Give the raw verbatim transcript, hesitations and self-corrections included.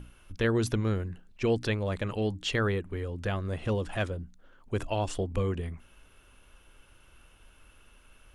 There was the moon, jolting like an old chariot wheel down the hill of heaven, with awful boding.